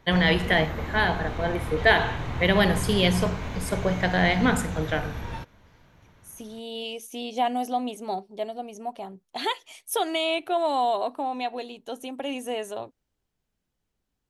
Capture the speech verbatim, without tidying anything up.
una vista despejada para poder disfrutar. Pero bueno, sí, eso, eso cuesta cada vez más encontrarlo. Sí, sí, ya no es lo mismo, ya no es lo mismo que antes. Soné como, como mi abuelito, siempre dice eso.